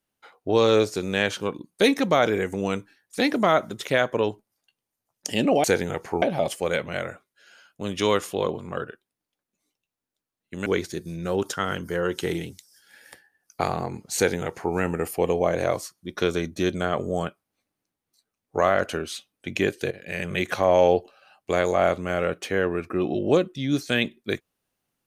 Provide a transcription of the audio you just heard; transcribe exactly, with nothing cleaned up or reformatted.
was the national. Think about it, everyone. Think about the Capitol and the White setting up the White House, for that matter, when George Floyd was murdered. You wasted no time barricading, um, setting a perimeter for the White House because they did not want rioters to get there. And they call Black Lives Matter a terrorist group. Well, what do you think that